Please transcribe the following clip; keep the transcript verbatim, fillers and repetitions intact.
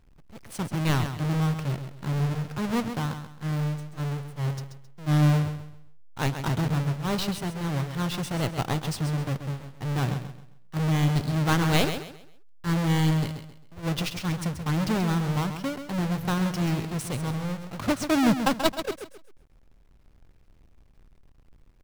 picked something out in the market, and I'm like, I want that, and someone said, no. I, I don't remember why she said no or how she said it, but I just remember a no. And then you ran away, and then we were just trying to find you around the market, and then we found you, you were sitting on across from the house.